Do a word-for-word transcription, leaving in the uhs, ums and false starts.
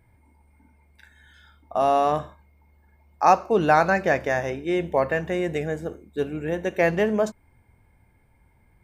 आ, आपको लाना क्या क्या है, ये इंपॉर्टेंट है, ये देखना जरूरी है। The candidate must